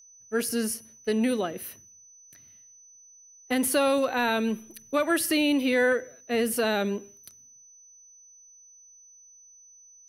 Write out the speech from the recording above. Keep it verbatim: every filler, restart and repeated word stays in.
versus the new life. And so um, what we're seeing here is um,